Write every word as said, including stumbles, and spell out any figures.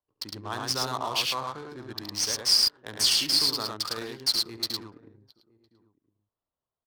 Die gemeinsame Aussprache über die sechs Entschließungsanträge zu Äthiopien.